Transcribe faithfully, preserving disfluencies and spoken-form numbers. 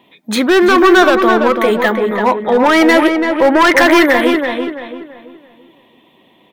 自分のものだと思っていたものを思いなげ、思いかけない